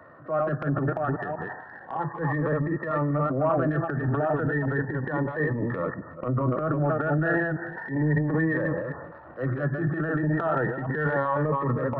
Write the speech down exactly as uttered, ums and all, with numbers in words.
toate pentru pace. Astăzi investiția în oameni este dublată de investiția în tehnică, în dotări moderne și în instruire. Exercițiile militare și cele alături de